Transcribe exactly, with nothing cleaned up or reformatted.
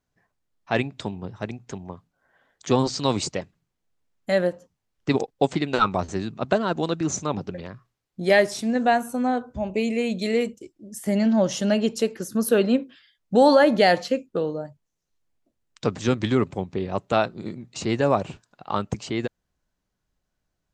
Harrington mı? Harrington mı? Jon Snow işte. Evet. Değil mi? O, o filmden bahsediyorum. Ben abi ona bir ısınamadım ya. Ya şimdi ben sana Pompei ile ilgili senin hoşuna gidecek kısmı söyleyeyim. Bu olay gerçek bir olay. Tabii canım biliyorum Pompei'yi. Hatta e, şey de var. Antik şey de